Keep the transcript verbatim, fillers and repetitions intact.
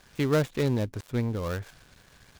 He rushed in at the swing doors.